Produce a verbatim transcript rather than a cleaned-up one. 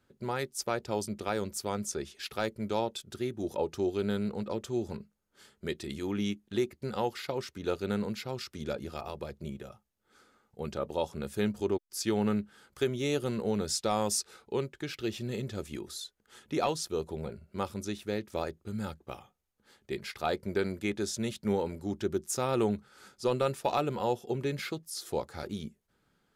Seit Mai zweitausenddreiundzwanzig streiken dort Drehbuchautorinnen und Autoren. Mitte Juli legten auch Schauspielerinnen und Schauspieler ihre Arbeit nieder. Unterbrochene Filmproduktionen, Premieren ohne Stars und gestrichene Interviews. Die Auswirkungen machen sich weltweit bemerkbar. Den Streikenden geht es nicht nur um gute Bezahlung, sondern vor allem auch um den Schutz vor K I.